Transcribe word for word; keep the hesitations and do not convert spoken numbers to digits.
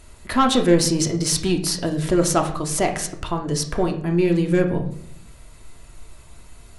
Controversies and disputes of the philosophical sects upon this point are merely verbal.